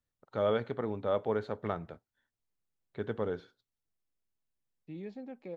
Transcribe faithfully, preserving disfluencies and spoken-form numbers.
cada vez que preguntaba por esa planta. ¿Qué te parece? Sí, yo siento que